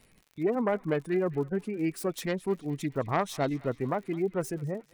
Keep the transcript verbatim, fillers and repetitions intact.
यह मठ मैत्रेय बुद्ध की एक सौ छह फुट ऊंची प्रभावशाली प्रतिमा के लिए प्रसिद्ध है।